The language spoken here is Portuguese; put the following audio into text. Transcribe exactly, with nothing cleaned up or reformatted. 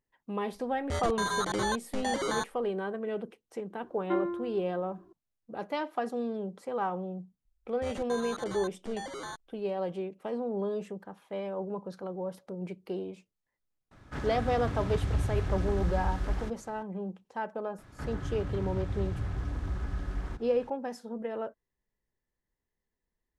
Mas tu vai me falando sobre isso e, como eu te falei, nada melhor do que sentar com ela, tu e ela. Até faz um, sei lá, um. Planeja um momento a dois, tu e, tu e ela, de faz um lanche, um café, alguma coisa que ela gosta, pão de queijo. Leva ela talvez para sair para algum lugar, para conversar junto, sabe? Pra ela sentir aquele momento íntimo. E aí conversa sobre ela